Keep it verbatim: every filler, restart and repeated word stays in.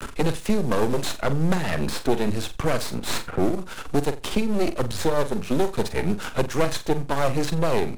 In a few moments a man stood in his presence, who, with a keenly observant look at him, addressed him by his name.